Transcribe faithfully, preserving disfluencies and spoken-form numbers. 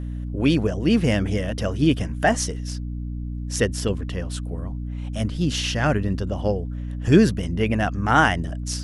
"We will leave him here till he confesses," said Silvertail Squirrel, and he shouted into the hole, "Who's been digging up my nuts?"